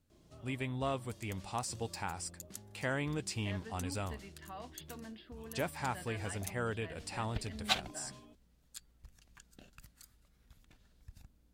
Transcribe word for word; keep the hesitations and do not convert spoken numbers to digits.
leaving Love with the impossible task, carrying the team on his own. Jeff Hafley has inherited a talented defense.